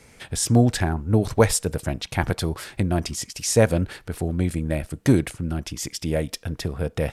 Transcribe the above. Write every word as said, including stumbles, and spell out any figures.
a small town northwest of the French capital, in nineteen sixty-seven, before moving there for good from nineteen sixty-eight until her death